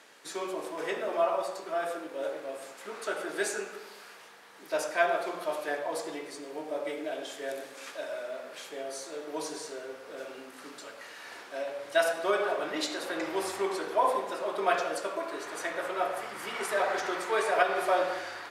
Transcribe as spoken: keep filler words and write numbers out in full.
Diskussion von vorhin nochmal auszugreifen über, über Flugzeug. Wir wissen, dass kein Atomkraftwerk ausgelegt ist in Europa gegen ein schweren, äh, schweres, äh, großes äh, Flugzeug. Äh, das bedeutet aber nicht, dass wenn ein großes Flugzeug drauf liegt, das automatisch alles kaputt ist. Das hängt davon ab, wie, wie ist er abgestürzt, wo ist er reingefallen.